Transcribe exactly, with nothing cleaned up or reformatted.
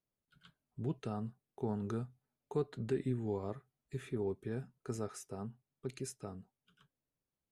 Бутан, Конго, Кот-д'Ивуар, Эфиопия, Казахстан, Пакистан.